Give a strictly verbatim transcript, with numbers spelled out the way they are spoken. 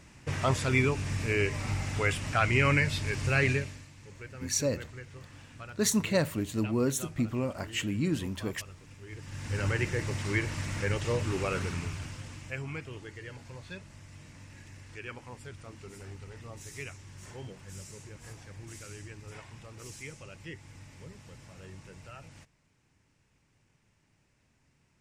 Han salido eh, pues camiones, eh, tráiler completamente. He said, listen carefully to the words that people are actually using to explain. En América y construir en otros lugares del mundo. Es un método que queríamos conocer, queríamos conocer tanto en el Ayuntamiento de Antequera como en la propia Agencia Pública de Vivienda de la Junta de Andalucía. ¿Para qué? Bueno, pues para intentar